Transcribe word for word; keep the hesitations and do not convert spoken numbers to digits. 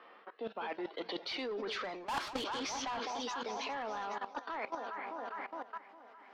divided into two which ran roughly east-southeast and parallel apart.